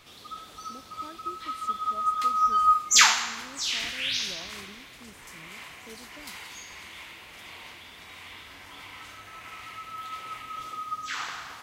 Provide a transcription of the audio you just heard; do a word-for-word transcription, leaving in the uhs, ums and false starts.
McCarthy had suggested his then-new father-in-law Lee Easton for the job.